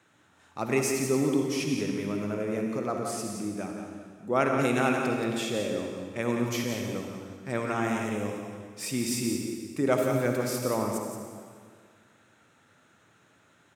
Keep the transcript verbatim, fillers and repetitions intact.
Avresti dovuto uccidermi quando ne avevi ancora la possibilità. Guarda in alto nel cielo, è un uccello, è un aereo. Sì, sì, tira fuori la tua stronza.